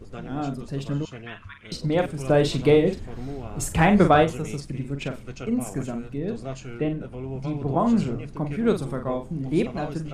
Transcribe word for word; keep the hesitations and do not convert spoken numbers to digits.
Ja, also Technologie mehr fürs gleiche Geld ist kein Beweis, dass das für die Wirtschaft insgesamt gilt, denn die Branche, Computer zu verkaufen, lebt natürlich